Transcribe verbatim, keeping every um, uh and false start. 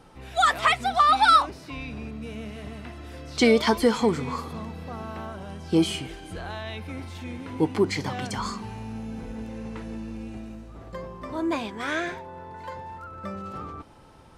我才是皇后。至于她最后如何，也许我不知道比较好。我美吗？